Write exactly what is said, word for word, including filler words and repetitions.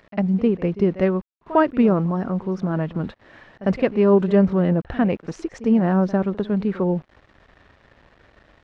And indeed they did. They were quite beyond my uncle's management, and kept the older gentleman in a panic for sixteen hours out of the twenty-four.